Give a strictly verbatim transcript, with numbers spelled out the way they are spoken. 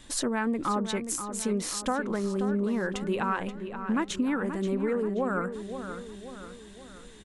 Surrounding objects seemed startlingly near to the eye, much nearer than they really were.